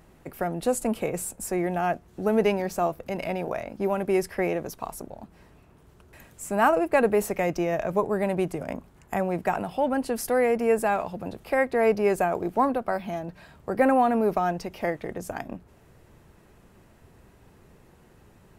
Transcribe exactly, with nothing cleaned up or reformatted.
From just in case, so you're not limiting yourself in any way. You want to be as creative as possible. So now that we've got a basic idea of what we're going to be doing, and we've gotten a whole bunch of story ideas out, a whole bunch of character ideas out, we've warmed up our hand, we're going to want to move on to character design.